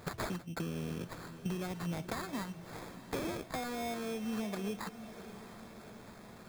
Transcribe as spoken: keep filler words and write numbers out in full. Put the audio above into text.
de, de l'ordinateur et euh, vous envoyez